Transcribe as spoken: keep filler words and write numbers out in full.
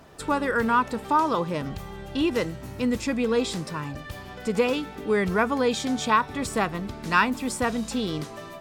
whether or not to follow him, even in the tribulation time. Today, we're in Revelation chapter seven, nine through seventeen,